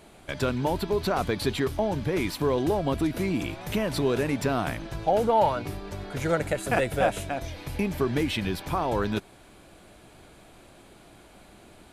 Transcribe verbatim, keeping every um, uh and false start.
On multiple topics at your own pace for a low monthly fee. Cancel at any time. Hold on, because you're going to catch some big fish. Information is power in the